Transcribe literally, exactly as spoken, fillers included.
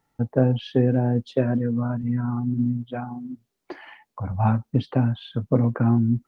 Shiracharyavarya Manijam Gurvakistha Sapurokam